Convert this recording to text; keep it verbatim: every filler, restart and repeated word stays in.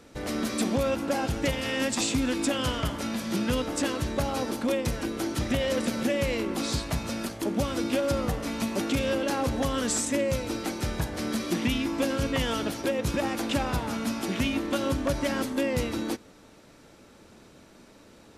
To work back then, she should have done. No time for regret. There's a place I wanna go, a girl I wanna see. Leaving in a payback car, leaving without me.